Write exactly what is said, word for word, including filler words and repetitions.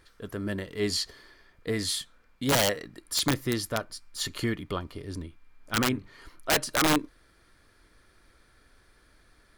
at the minute is is yeah, Smith is that security blanket, isn't he? I mean, I, I mean,